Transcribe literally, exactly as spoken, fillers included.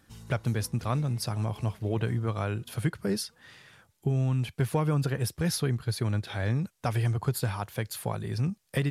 Bleibt am besten dran, dann sagen wir auch noch, wo der überall verfügbar ist. Und bevor wir unsere Espresso-Impressionen teilen, darf ich ein paar kurze Hardfacts vorlesen. Edith